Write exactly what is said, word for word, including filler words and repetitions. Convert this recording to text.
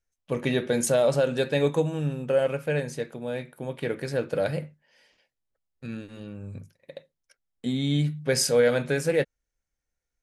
Porque yo pensaba, o sea, yo tengo como una referencia como de cómo quiero que sea el traje. Mm, y pues obviamente sería